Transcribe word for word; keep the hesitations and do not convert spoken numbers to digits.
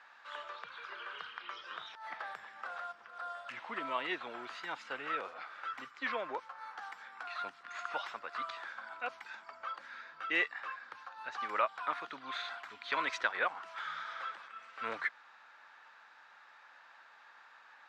Du coup les meuniers ils ont aussi installé euh, des petits jeux en bois qui sont fort sympathiques. Hop. Et à ce niveau là un photobooth donc qui est en extérieur. Donc